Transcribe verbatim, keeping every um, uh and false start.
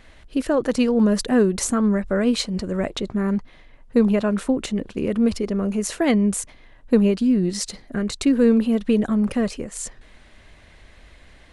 He felt that he almost owed some reparation to the wretched man, whom he had unfortunately admitted among his friends, whom he had used, and to whom he had been uncourteous.